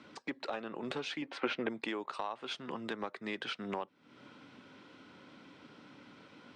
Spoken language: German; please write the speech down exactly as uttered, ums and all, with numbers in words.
Es gibt einen Unterschied zwischen dem geografischen und dem magnetischen Norden.